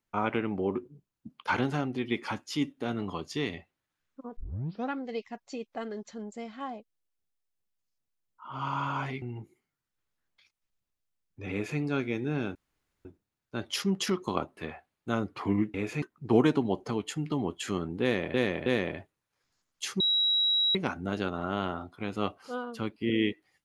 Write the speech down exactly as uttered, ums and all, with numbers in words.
말을 모르 다른 사람들이 같이 있다는 거지? 어, 사람들이 같이 있다는 전제하에. 아, 음, 내 생각에는 난 춤출 것 같아. 난 돌, 내 생, 노래도 못하고 춤도 못 추는데, 네, 네, 춤이 안 나잖아. 그래서 아, 저기